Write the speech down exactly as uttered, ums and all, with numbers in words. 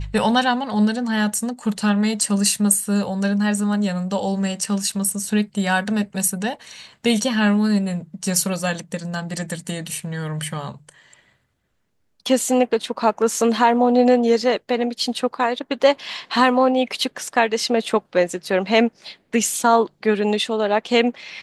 Ve ona rağmen onların hayatını kurtarmaya çalışması, onların her zaman yanında olmaya çalışması, sürekli yardım etmesi de belki Hermione'nin cesur özelliklerinden biridir diye düşünüyorum şu an. Kesinlikle çok haklısın. Hermione'nin yeri benim için çok ayrı. Bir de Hermione'yi küçük kız kardeşime çok benzetiyorum. Hem dışsal görünüş olarak hem